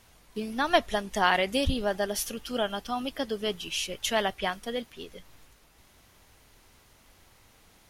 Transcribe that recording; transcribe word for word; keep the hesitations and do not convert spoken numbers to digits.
Il nome plantare deriva dalla struttura anatomica dove agisce, cioè la pianta del piede.